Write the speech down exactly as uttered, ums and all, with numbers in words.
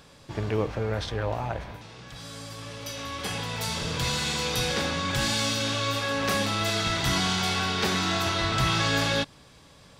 You can do it for the rest of your life.